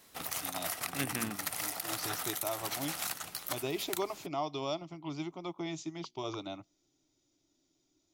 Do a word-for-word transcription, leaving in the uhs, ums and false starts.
assim, né? Uhum. Não, não se respeitava muito. Mas daí chegou no final do ano, foi inclusive quando eu conheci minha esposa, né?